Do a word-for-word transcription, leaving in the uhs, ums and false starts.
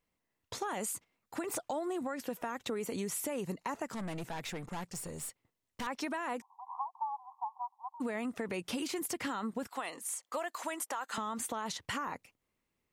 Plus, Quince only works with factories that use safe and ethical manufacturing practices. Pack your bags wearing for vacations to come with Quince. Go to quince.com slash pack